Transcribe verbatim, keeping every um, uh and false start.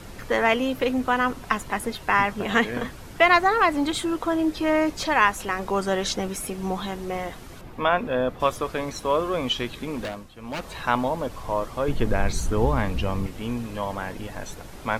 ولی فکر میکنم از پسش بر بیایم. به نظرم از اینجا شروع کنیم که چرا اصلا گزارش نویسی مهمه. من پاسخ این سوال رو این شکلی میدم که ما تمام کارهایی که در سئو انجام میدیم نامرئی هستن. من